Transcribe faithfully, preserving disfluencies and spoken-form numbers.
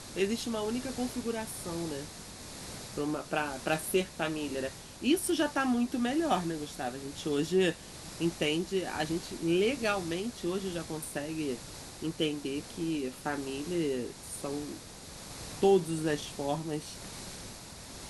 Existe uma única configuração, né? Para ser família, né? Isso já está muito melhor, né, Gustavo? A gente hoje entende, a gente legalmente hoje já consegue entender que família são todas as formas